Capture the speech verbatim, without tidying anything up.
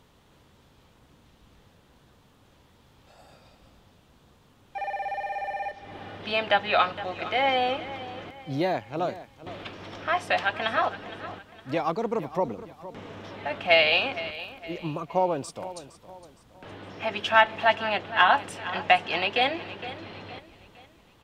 B M W on-call, good day. Yeah, hello. Hi, sir. How can I help? Yeah, I got a bit of a problem. Okay. My car won't start. Have you tried plugging it out and back in again?